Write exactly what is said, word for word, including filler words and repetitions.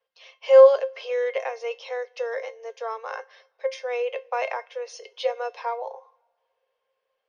Hill appeared as a character in the drama, portrayed by actress Gemma Powell.